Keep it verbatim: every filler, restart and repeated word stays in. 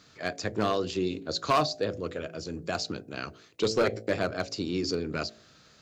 at technology as cost. They have to look at it as investment now, just like they have F T Es as investment.